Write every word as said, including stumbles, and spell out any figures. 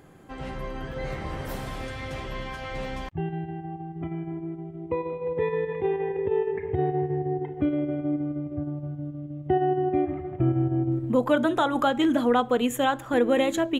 भोकरदन तालुक्यातील धावडा परिसरात हरभऱ्याच्या